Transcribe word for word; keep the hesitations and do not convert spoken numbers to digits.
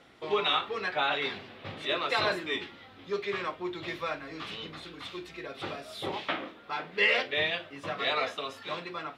Pona, pona Karim. Viens na santé. Yo kene na poto ke vana, yo tiki biso biso tiki da biso ba son, ba ber, ils avaient la santé. On demande